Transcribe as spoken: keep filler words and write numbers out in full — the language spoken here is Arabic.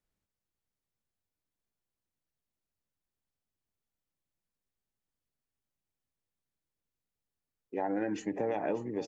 يعني انا مش متابع قوي،